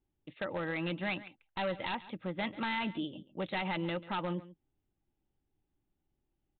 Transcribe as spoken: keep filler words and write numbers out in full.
for ordering a drink. I was asked to present my I D, which I had no problem